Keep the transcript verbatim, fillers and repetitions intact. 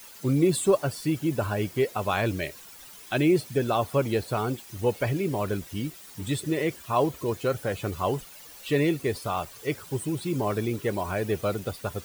उन्नीस सौ अस्सी की दहाई के अवाइल में अनीस de la Feuillessange वो पहली मॉडल थी जिसने एक हाउट कोचर फैशन हाउस शनेल के साथ एक खुसूसी मॉडलिंग के मुआहदे पर दस्तखत